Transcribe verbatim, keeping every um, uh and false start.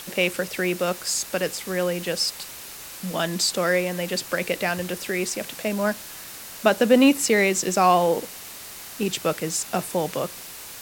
pay for three books, but it's really just one story, and they just break it down into three, so you have to pay more. But the Beneath series is all, each book is a full book.